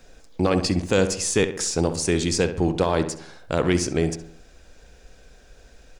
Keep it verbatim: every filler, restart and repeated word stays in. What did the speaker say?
nineteen thirty-six, and obviously, as you said, Paul died uh, recently.